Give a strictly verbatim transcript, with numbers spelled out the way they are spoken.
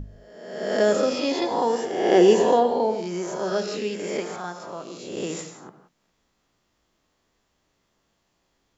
The association holds at least four home visits over three to six months for each case.